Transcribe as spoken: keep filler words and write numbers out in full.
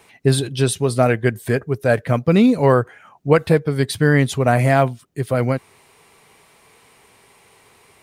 Is it just was not a good fit with that company, or what type of experience would I have if I went